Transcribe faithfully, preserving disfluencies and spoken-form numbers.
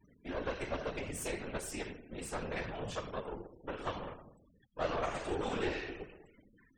التي أتى به السيد المسيح ليسماه شربه بالخمر. وأنا راح تقول